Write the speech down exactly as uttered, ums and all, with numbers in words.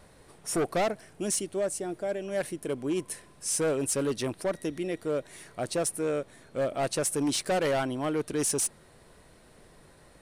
focar în situația în care noi ar fi trebuit să înțelegem foarte bine că această, această mișcare a animalelor trebuie să